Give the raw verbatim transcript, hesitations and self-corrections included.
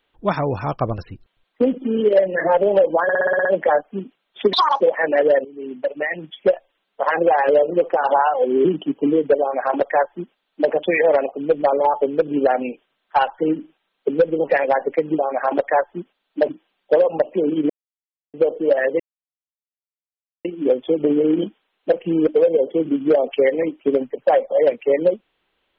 waxa uu ahaa qabanqaabsi. runtii hareena waankaasi waxaan abaaminay barnaamijka waxaan agaabina ka ahaa oo wiilkii kulliyadda baan ahaa markaasi marka soo horan khudbad baan lahaa khudbadii baan qaatay khudbadii markaan qaatay kadib baan ahaa markaasi qolo markii dadkii aaday iyo soo dhaweeyay markii qolada soo dejiyay aan keenay kilometer five ayaan keenay